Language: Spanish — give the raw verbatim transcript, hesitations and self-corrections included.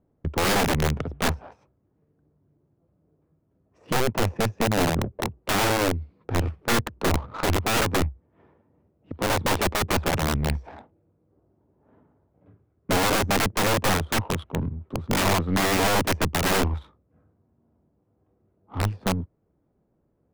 y tú eres mientras pasas. Sientes ese melocotón perfecto al borde y puedes machacarte sobre la mesa. Me miras directamente a los ojos con tus labios levemente separados. Ay, son